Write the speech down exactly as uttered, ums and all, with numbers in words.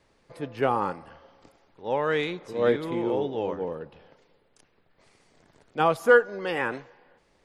To John. Glory to, Glory you, to you, O Lord. Lord. Now a certain man